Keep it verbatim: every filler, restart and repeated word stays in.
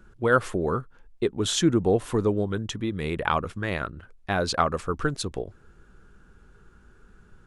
Wherefore, it was suitable for the woman to be made out of man, as out of her principle.